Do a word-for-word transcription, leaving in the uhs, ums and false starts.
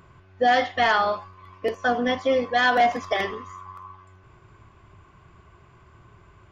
Thirdville is of electric railway systems.